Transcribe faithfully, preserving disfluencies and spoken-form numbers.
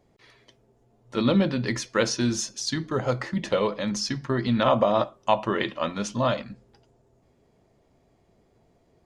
The Limited Expresses Super Hakuto and Super Inaba operate on this line.